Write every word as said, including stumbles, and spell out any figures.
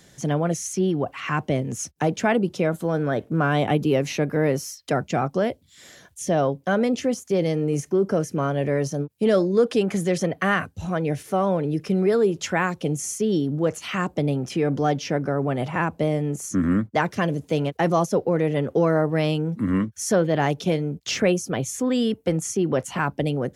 and I want to see what happens. I try to be careful, and like my idea of sugar is dark chocolate. So I'm interested in these glucose monitors and, you know, looking, because there's an app on your phone and you can really track and see what's happening to your blood sugar when it happens, mm-hmm. that kind of a thing. And I've also ordered an Oura ring mm-hmm. so that I can trace my sleep and see what's happening with